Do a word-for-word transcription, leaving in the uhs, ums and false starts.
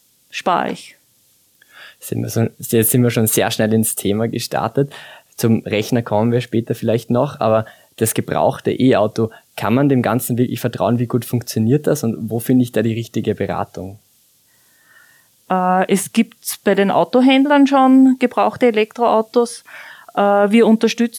spare ich. Sind wir so, jetzt sind wir schon sehr schnell ins Thema gestartet. Zum Rechner kommen wir später vielleicht noch, aber das gebrauchte E-Auto, kann man dem Ganzen wirklich vertrauen? Wie gut funktioniert das und wo finde ich da die richtige Beratung? Äh, es gibt bei den Autohändlern schon gebrauchte Elektroautos. Äh, wir unterstützen